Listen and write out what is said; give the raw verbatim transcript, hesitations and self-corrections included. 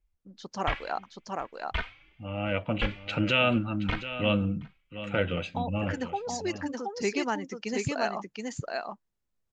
좋더라고요. 좋더라고요. 아, 약간 좀 잔잔한 그런 스타일 어, 좋아하시는구나. 근데 홈 어, 스윗 근데 홈 되게 많이 듣긴 되게 했어요. 많이 듣긴 했어요.